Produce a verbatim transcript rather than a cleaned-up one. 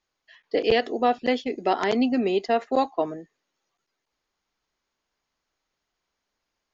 der Erdoberfläche über einige Meter vorkommen.